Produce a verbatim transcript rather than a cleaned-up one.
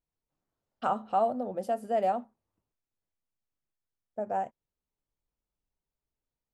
好好，那我们下次再聊，拜拜。